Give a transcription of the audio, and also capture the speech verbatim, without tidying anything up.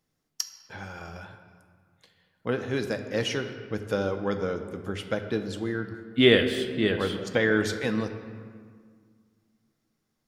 Uh, what? Who is that? Escher with the where the, the perspective is weird. Yes, yes. Where the stairs in the